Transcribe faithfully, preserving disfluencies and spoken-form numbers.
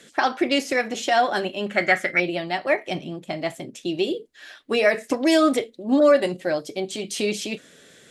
proud producer of the show on the Incandescent Radio Network and Incandescent T V. We are thrilled, more than thrilled, to introduce you